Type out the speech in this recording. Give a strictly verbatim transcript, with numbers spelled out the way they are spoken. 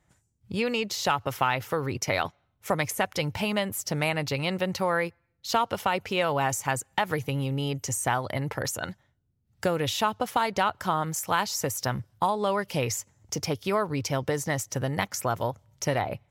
You need Shopify for retail. From accepting payments to managing inventory, Shopify P O S has everything you need to sell in person. Go to shopify.com slash system, all lowercase, to take your retail business to the next level today.